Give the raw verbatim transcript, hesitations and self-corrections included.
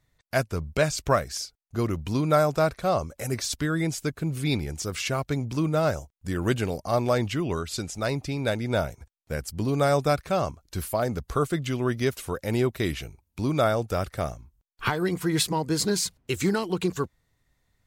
At the best price. Go to Blue Nile dot com and experience the convenience of shopping Blue Nile, the original online jeweler since nineteen ninety-nine. That's Blue Nile dot com to find the perfect jewelry gift for any occasion. Blue Nile dot com. Hiring for your small business? If you're not looking for